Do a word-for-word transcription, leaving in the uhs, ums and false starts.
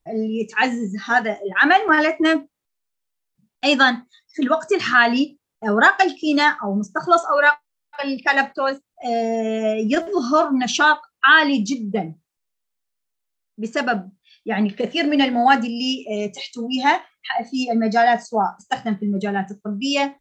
اللي تعزز هذا العمل مالتنا. أيضا في الوقت الحالي أوراق الكينا أو مستخلص أوراق الكالبتوز يظهر نشاط عالي جدا بسبب يعني الكثير من المواد اللي تحتويها في المجالات، سواء استخدم في المجالات الطبية